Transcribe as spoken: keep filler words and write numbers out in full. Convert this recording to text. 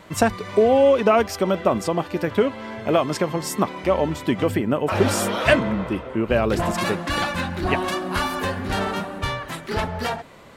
Og i dag skal vi danse om arkitektur, eller vi skal i hvert fall snakke om stygge og fine og fullstendig urealistiske ting. Ja. Ja.